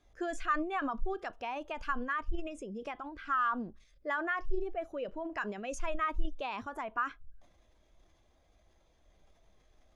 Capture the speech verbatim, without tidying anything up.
คือฉันเนี่ยมาพูดกับแกให้แกทำหน้าที่ในสิ่งที่แกต้องทำแล้วหน้าที่ที่ไปคุยกับผู้กำกับเนี่ยไม่ใช่หน้าที่แกเข้าใจปะ